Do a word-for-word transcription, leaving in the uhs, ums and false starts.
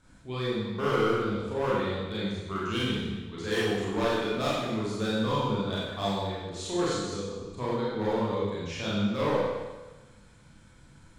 William Byrd, an authority on things Virginian, was able to write that nothing was then known in that colony of the sources of the Potomac, Roanoke, and Shenandoah.